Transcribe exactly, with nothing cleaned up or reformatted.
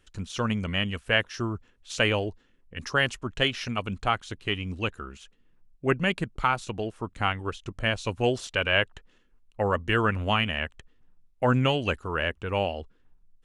concerning the manufacture, sale, and transportation of intoxicating liquors would make it possible for Congress to pass a Volstead Act, or a Beer and Wine Act, or no Liquor Act at all,